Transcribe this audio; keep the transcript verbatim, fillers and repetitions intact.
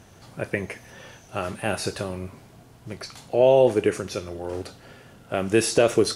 I think um, acetone makes all the difference in the world. Um, this stuff was